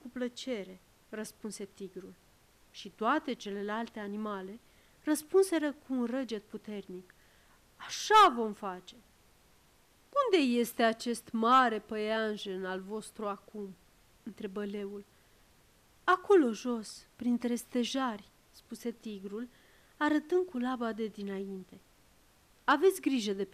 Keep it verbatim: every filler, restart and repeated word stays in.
Cu plăcere, răspunse tigrul. Și toate celelalte animale răspunseră cu un răget puternic. Așa vom face. Unde este acest mare păianjen al vostru acum? Întrebă leul. Acolo jos, printre stejari, spuse tigrul, arătând cu laba de dinainte. Aveți grijă de